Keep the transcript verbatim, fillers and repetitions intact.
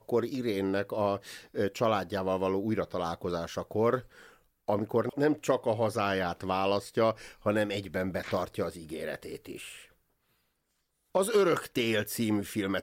akkor Irénnek a családjával való újratalálkozásakor, amikor nem csak a hazáját választja, hanem egyben betartja az ígéretét is. Az Örök tél című filmet